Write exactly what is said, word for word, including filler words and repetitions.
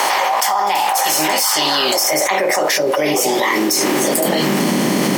Tarnett is mostly used as agricultural grazing land.